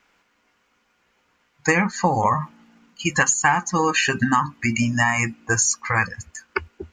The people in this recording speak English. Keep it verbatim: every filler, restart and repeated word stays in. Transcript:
Therefore, Kitasato should not be denied this credit.